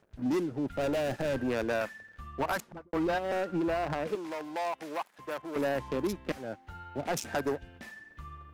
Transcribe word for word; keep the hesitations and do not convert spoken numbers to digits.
يضلله فلا هادي له وأشهد أن لا إله إلا الله وحده لا شريك له وأشهد